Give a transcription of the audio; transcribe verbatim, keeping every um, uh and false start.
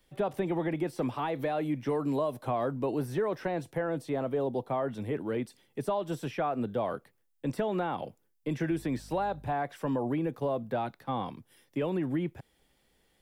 Up thinking we're going to get some high-value Jordan Love card, but with zero transparency on available cards and hit rates, it's all just a shot in the dark. Until now, introducing slab packs from arena club dot com, the only repack.